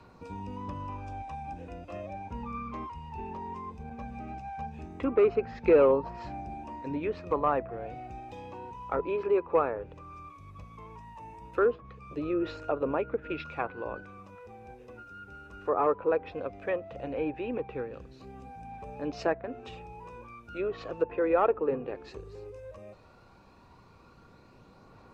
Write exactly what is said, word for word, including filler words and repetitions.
Two basic skills in the use of the library are easily acquired. First, the use of the microfiche catalog for our collection of print and A V materials, and second, use of the periodical indexes